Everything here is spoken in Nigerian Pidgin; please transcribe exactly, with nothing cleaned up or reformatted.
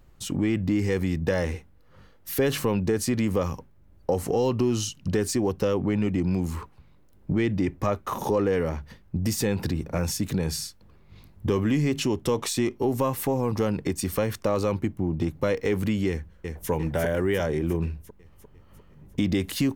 wey dey heavy die, fetch from dirty river of all those dirty water wey no dey move, wey dey pack cholera, dysentery and sickness. W H O talk say over four hundred eighty-five thousand people dey kpai every year from diarrhea alone. E dey kill